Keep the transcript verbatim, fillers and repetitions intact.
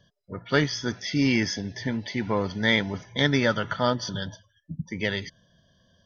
Replace the T's in Tim Tebow's name with any other consonant to get a